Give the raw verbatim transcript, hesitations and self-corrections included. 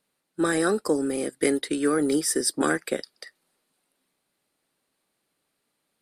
My uncle may have been to your niece's market.